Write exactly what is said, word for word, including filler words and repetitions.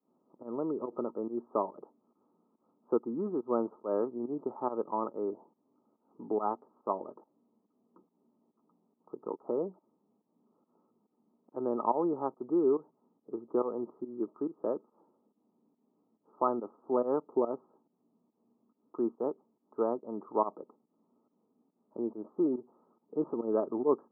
And let me open up a new solid. So to use this lens flare, you need to have it on a black solid. Click OK. And then all you have to do is go into your presets, find the Flare Plus preset, drag and drop it. And you can see instantly that looks